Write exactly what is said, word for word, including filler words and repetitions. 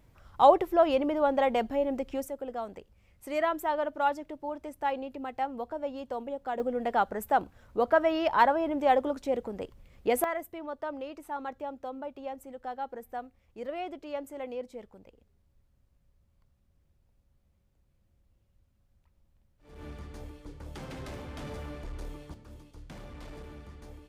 Out flow ఎనిమిది వందల డెబ్బై ఎనిమిది క్యూసెక్కులుగా ఉంది. శ్రీరామ్ సాగర్ ప్రాజెక్టు పూర్తి స్థాయి నీటి మట్టం ఒక వెయ్యి తొంభై ఒక్క అడుగులుండగా ప్రస్తుతం ఒక వెయ్యి అరవై ఎనిమిది అడుగులకు చేరుకుంది. ఎస్ఆర్ఎస్పీ మొత్తం నీటి సామర్థ్యం తొంభై టీఎంసీలు కాగా ప్రస్తుతం ఇరవై ఐదు టీఎంసీల నీరు చేరుకుంది.